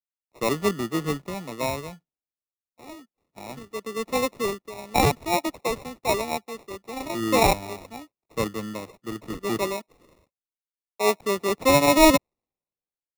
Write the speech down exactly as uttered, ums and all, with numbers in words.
चल फिर दूसरे खेलते हैं, मजा आएगा। हाँ चलो खेलते हैं ना, कुछ क्वेश्चंस पहले मैं पूछ लेती हूँ ना। चल बिल्कुल। Okay okay